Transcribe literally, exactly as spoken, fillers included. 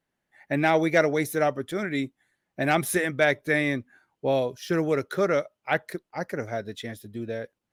And now we got a wasted opportunity. And I'm sitting back saying, well, shoulda, woulda, coulda. I could I could have had the chance to do that.